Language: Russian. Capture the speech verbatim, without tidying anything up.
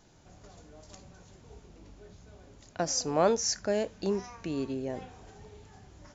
османская империя